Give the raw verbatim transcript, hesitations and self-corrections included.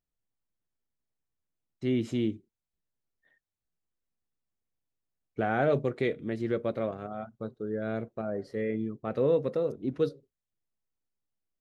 Sí, sí, claro, porque me sirve para trabajar, para estudiar, para diseño, para todo, para todo. Y pues